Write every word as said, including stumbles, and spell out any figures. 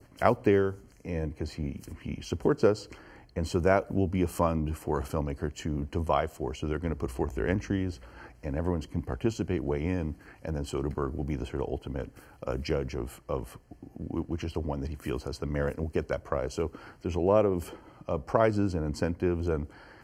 out there, and because he, he supports us. And so that will be a fund for a filmmaker to, to vie for. So they're going to put forth their entries, and everyone can participate, weigh in, and then Soderbergh will be the sort of ultimate uh, judge of, of w which is the one that he feels has the merit, and will get that prize. So there's a lot of uh, prizes and incentives, and